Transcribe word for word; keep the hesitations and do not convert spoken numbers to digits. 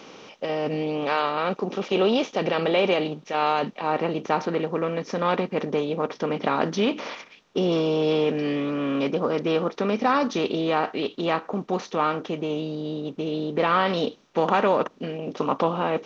ehm, ha anche un profilo Instagram, lei realizza, ha realizzato delle colonne sonore per dei cortometraggi e, mm, dei, dei cortometraggi e ha, e ha composto anche dei, dei brani poca ro- mm, insomma, poca,